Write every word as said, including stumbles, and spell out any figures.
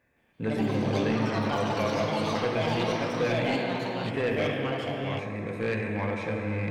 لازم يبقى دايما مع مع صاحب الأهلي، حتى يعني يتابع عشان يبقى فاهم وعلشان